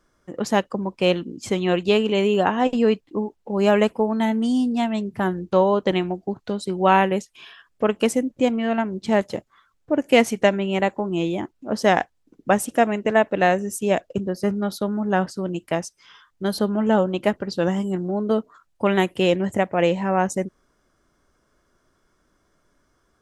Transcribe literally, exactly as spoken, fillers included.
O sea, como que el señor llegue y le diga, ay, hoy, ho- hoy hablé con una niña, me encantó, tenemos gustos iguales. ¿Por qué sentía miedo a la muchacha? Porque así también era con ella. O sea, básicamente la pelada decía, entonces no somos las únicas, no somos las únicas personas en el mundo con la que nuestra pareja va a sentir